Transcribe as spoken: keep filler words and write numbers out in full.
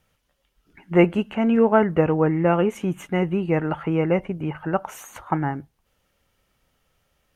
Dagi kan yuɣal-d ar wallaɣ-is, yettnadi gar lexyalat i d-yexleq s ssexmam.